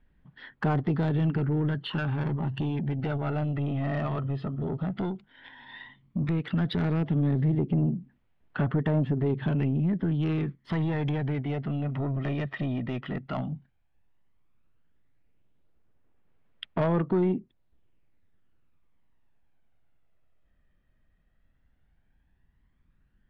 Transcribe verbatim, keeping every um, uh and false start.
कार्तिक आर्यन का रोल अच्छा है, बाकी विद्या बालन भी है और भी सब लोग हैं, तो देखना चाह रहा था मैं भी, लेकिन काफी टाइम से देखा नहीं है। तो ये सही आइडिया दे दिया तुमने, भूल भुलैया थ्री ही देख लेता हूँ। और कोई